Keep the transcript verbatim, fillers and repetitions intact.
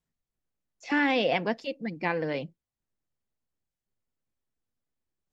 ใช่แอมก็คิดเหมือนกันเลย